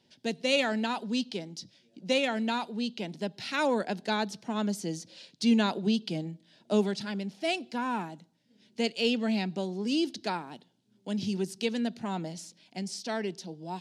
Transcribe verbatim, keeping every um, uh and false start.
but they are not weakened. They are not weakened. The power of God's promises do not weaken over time. And thank God that Abraham believed God when he was given the promise and started to walk